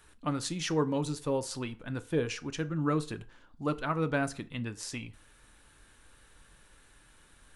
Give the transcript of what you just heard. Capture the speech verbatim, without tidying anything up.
On the seashore, Moses fell asleep, and the fish, which had been roasted, leapt out of the basket into the sea.